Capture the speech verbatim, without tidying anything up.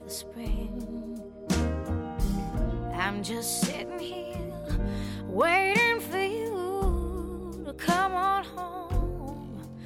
the spring. I'm just sitting here waiting for you to come on home.